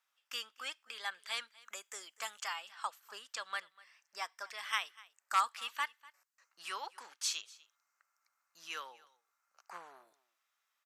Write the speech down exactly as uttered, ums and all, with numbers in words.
kiên quyết đi làm thêm để tự trang trải học phí cho mình. Và câu thứ hai, có khí phách. 有骨气，有骨